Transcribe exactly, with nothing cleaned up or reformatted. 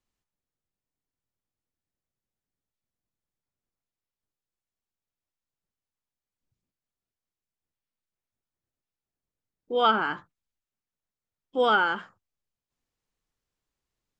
哇哇